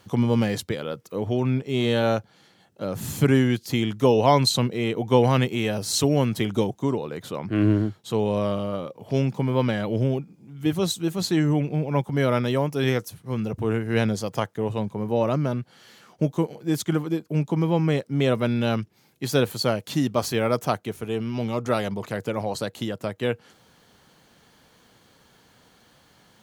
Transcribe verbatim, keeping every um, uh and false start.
kommer vara med i spelet. Och hon är uh, fru till Gohan som är, och Gohan är son till Goku då liksom. Mm. Så uh, hon kommer vara med och hon, vi, får, vi får se hur hon, hon de kommer göra när jag inte är helt hundra på hur, hur hennes attacker och sånt kommer vara, men hon, det skulle, det, hon kommer vara med, mer av en uh, istället för så här key-baserade attacker, för det är många av Dragon Ball-karaktärer har så här key-attacker.